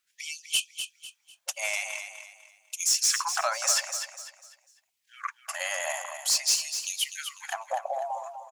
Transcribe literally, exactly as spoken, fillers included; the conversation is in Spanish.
Eh, que si se contradice. Eh, sí, sí, sí, es un poco